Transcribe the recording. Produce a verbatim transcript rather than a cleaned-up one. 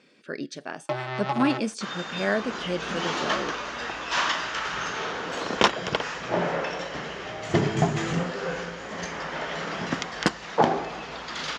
for each of us. The point is to prepare the kid for the road.